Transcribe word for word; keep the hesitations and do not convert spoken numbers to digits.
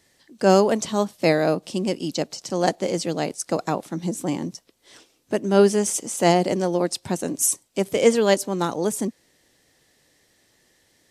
"Go and tell Pharaoh, king of Egypt, to let the Israelites go out from his land." But Moses said in the Lord's presence, "If the Israelites will not listen